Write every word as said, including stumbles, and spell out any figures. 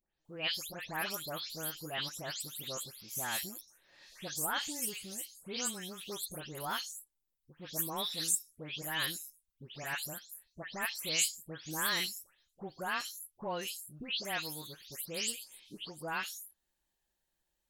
която прокарва доста голяма част от живота си заедно, съгласни ли сме, че имаме нужда от правила, за да можем да играем играта, така че да знаем кога кой би трябвало да спечели и кога